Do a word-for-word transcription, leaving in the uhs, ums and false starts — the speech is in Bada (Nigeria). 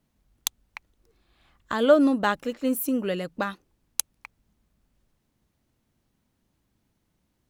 Alonu ba klekle isi ngulolekpa.